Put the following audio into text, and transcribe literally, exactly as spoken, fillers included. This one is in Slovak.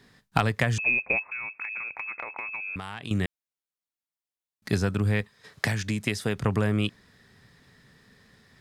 ale každý má iné. Za druhé, každý tie svoje problémy